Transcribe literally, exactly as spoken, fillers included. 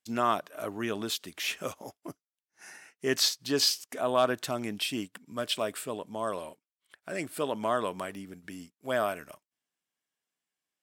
not a realistic show. It's just a lot of tongue-in-cheek, much like Philip Marlowe. I think Philip Marlowe might even be, well, I don't know.